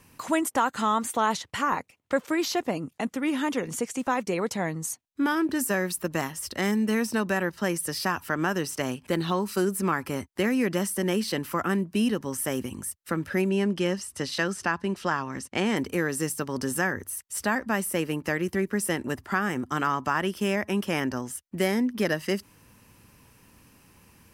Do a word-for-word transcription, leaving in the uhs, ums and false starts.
Quince.com slash pack for free shipping and three sixty-five day returns. Mom deserves the best, and there's no better place to shop for Mother's Day than Whole Foods Market. They're your destination for unbeatable savings, from premium gifts to show-stopping flowers and irresistible desserts. Start by saving thirty-three percent with Prime on all body care and candles. Then get a fifty